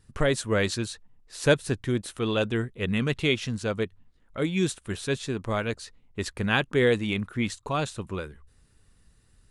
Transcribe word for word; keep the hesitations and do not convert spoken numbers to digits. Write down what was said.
price rises, substitutes for leather and imitations of it are used for such of the products as cannot bear the increased cost of leather.